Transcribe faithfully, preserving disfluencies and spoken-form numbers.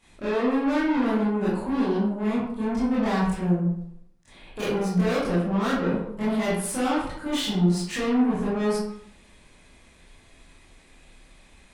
Early one morning the Queen went into the bathroom. It was built of marble and had soft cushions trimmed with the most